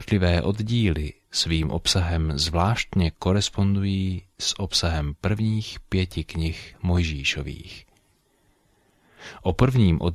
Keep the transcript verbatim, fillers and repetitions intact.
Jednotlivé oddíly svým obsahem zvláštně korespondují s obsahem prvních pěti knih Mojžíšových. O prvním